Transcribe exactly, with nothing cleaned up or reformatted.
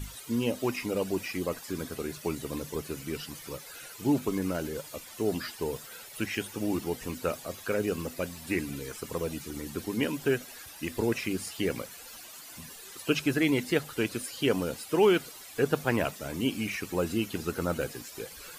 не очень рабочие вакцины, которые использованы против бешенства. Вы упоминали о том, что существуют, в общем-то, откровенно поддельные сопроводительные документы и прочие схемы. С точки зрения тех, кто эти схемы строит, это понятно, они ищут лазейки в законодательстве.